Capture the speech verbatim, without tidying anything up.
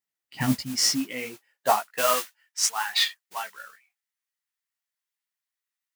countyca dot gov slash library.